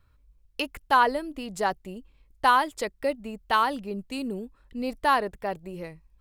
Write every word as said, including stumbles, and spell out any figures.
ਇੱਕ ਤਾਲਮ ਦੀ ਜਾਤੀ ਤਾਲ ਚੱਕਰ ਦੀ ਤਾਲ ਗਿਣਤੀ ਨੂੰ ਨਿਰਧਾਰਤ ਕਰਦੀ ਹੈ।